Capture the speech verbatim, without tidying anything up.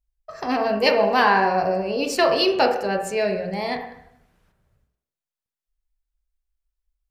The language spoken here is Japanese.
うん、でもまあ、印象、インパクトは強いよね。